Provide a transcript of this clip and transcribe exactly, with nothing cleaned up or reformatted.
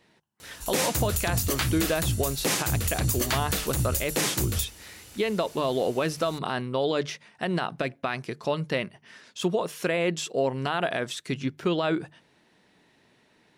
A lot of podcasters do this once they've hit a critical mass with their episodes. You end up with a lot of wisdom and knowledge in that big bank of content. So what threads or narratives could you pull out